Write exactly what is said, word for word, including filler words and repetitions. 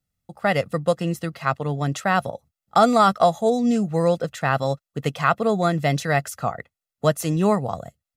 credit for bookings through Capital One Travel. Unlock a whole new world of travel with the Capital One Venture X card. What's in your wallet?